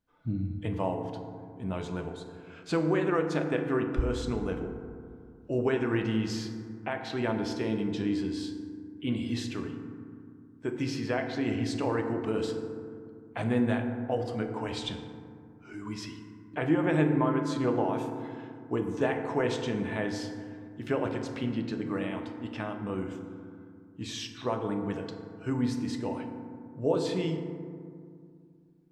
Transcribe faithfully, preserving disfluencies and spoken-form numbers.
hmm. involved in those levels. So whether it's at that very personal level, or whether it is actually understanding Jesus in history, that this is actually a historical person, and then that ultimate question, who is he? Have you ever had moments in your life where that question has, you felt like it's pinned you to the ground, you can't move, you're struggling with it? Who is this guy? Was he